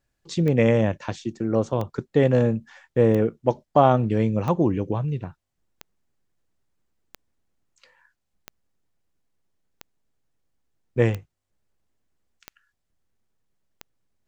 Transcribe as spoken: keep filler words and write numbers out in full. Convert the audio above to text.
호치민에 다시 들러서 그때는 예, 먹방 여행을 하고 오려고 합니다. 네.